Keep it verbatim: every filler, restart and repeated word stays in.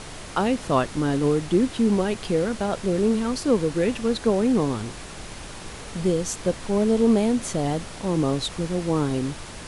I thought, my Lord Duke, you might care about learning how Silverbridge was going on." This the poor little man said, almost with a whine.